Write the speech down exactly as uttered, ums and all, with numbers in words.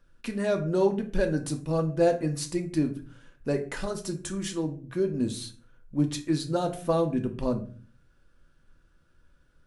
can have no dependence upon that instinctive, that constitutional goodness which is not founded upon